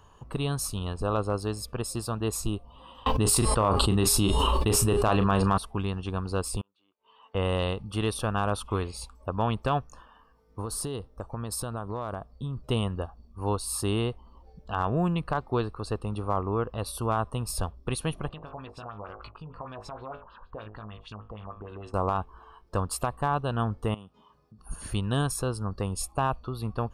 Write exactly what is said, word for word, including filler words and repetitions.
criancinhas, elas às vezes precisam desse, desse toque, desse, desse detalhe mais masculino, digamos assim, de é, direcionar as coisas, tá bom? Então, você está começando agora, entenda, você, a única coisa que você tem de valor é sua atenção, principalmente para quem está começando agora, porque quem começa agora, teoricamente, não tem uma beleza lá tão destacada, não tem finanças, não tem status, então